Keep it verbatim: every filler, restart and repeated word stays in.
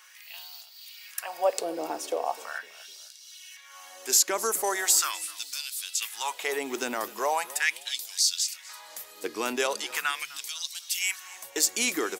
and what Glendale has to offer. Discover for yourself the benefits of locating within our growing tech ecosystem. The Glendale Economic Development Team is eager to